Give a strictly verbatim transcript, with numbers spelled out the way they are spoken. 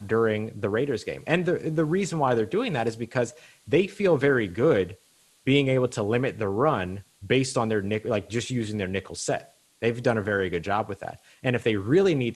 during the Raiders game. And the, the reason why they're doing that is because they feel very good being able to limit the run based on their nickel, like just using their nickel set. They've done a very good job with that. And if they really need